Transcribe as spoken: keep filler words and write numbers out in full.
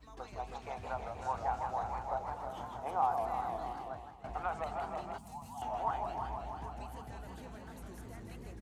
Looks like you can't get up and work out. Hang on. I'm not saying